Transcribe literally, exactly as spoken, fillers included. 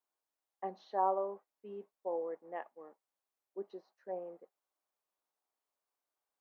and shallow feed-forward network which is trained